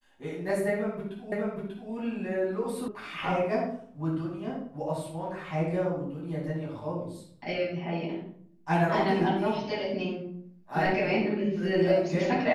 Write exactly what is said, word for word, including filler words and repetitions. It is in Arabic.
الناس دايما بتقول دايما بتقول الأقصر حاجة ودنيا، وأسوان حاجة ودنيا تانية خالص. ايوه دي حقيقة. أنا رحت انا انا الاتنين. رحت الاتنين. انا أ- كمان بس بس مش ج- فاكرة